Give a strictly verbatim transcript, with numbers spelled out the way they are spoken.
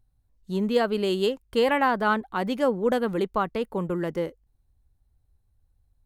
இந்தியாவிலேயே கேரளா தான் அதிக ஊடக வெளிப்பாட்டைக் கொண்டுள்ளது.